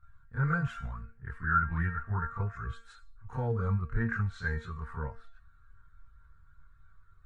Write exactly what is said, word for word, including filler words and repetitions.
an immense one, if we are to believe horticulturists, who call them the patron saints of the frost.